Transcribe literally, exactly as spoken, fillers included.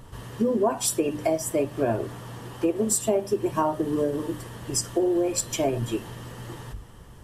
You watch them as they grow, demonstrating how the world is always changing.